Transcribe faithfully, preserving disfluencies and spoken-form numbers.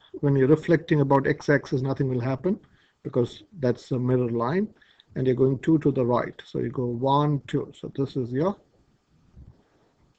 when you're reflecting about x-axis, nothing will happen because that's a mirror line, and you're going two to the right. So you go one, two. So this is your